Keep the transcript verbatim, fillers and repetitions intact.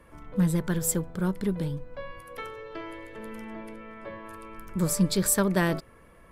mas é para o seu próprio bem. Vou sentir saudade